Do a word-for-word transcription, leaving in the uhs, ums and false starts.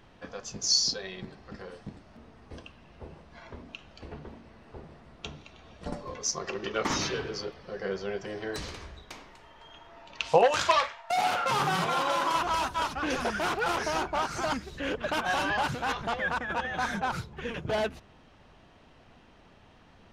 Yeah, that's insane. Okay. Well, it's not gonna be enough shit, is it? Okay, is there anything in here? Holy fuck! That's